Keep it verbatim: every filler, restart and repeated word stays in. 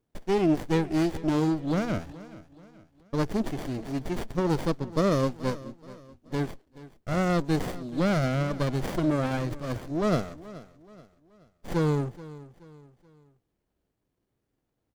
cities, there is no left. Well, that's interesting. You just told us up above that there's uh, this love that is summarized as love. So,